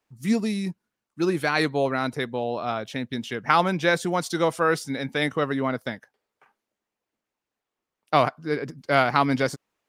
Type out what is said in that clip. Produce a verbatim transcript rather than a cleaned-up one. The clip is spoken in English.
really, really valuable roundtable uh, championship. Halman, Jess, who wants to go first, and, and thank whoever you want to thank? Oh, uh, Halman, Jess.